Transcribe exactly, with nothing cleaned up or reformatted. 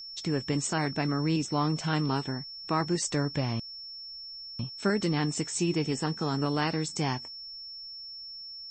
to have been sired by Marie's longtime lover, Barbustor Bey. Ferdinand succeeded his uncle on the latter's death.